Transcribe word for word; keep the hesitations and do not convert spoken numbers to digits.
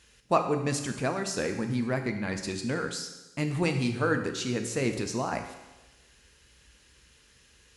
What would Mister Keller say when he recognized his nurse, and when he heard that she had saved his life?